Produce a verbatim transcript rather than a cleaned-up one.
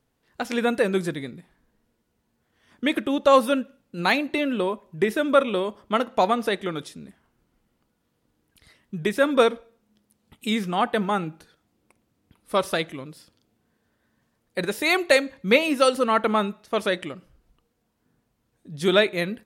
అసలు ఇదంతా ఎందుకు జరిగింది? మీకు టూ థౌజండ్ నైన్టీన్లో డిసెంబర్లో మనకు పవన్ సైక్లోన్ వచ్చింది. December is not a month for cyclones. At the same time May is also not a month for cyclone. July end,